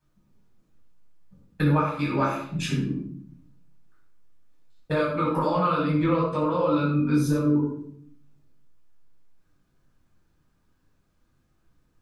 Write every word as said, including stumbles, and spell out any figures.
الوحي الوحي مش ال... يعني القرآن ولا الإنجيل ولا التوراة ولا ال- الزبور.